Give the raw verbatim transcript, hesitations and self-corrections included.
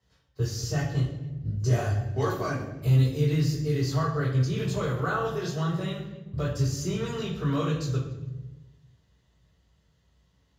the second death. Horrifying. And it, it is it is heartbreaking. To even toy around with it is one thing, but to seemingly promote it to the